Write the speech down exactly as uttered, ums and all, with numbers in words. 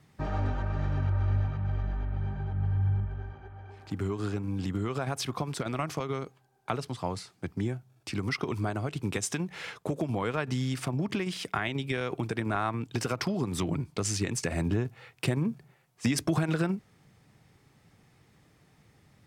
Liebe Hörerinnen, liebe Hörer, herzlich willkommen zu einer neuen Folge Alles muss raus mit mir, Thilo Mischke, und meiner heutigen Gästin, Coco Meurer, die vermutlich einige unter dem Namen Literaturensohn, das ist ihr Insta-Handle, kennen. Sie ist Buchhändlerin,